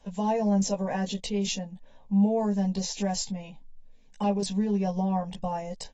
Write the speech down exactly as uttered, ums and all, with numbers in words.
The violence of her agitation more than distressed me. I was really alarmed by it.